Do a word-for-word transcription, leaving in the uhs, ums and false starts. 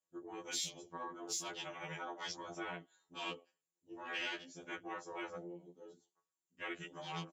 One of the shoes broke, I was stuck in a minute, I waste my time. Look, you already had to sit there for us, so I was like, well, gotta keep going.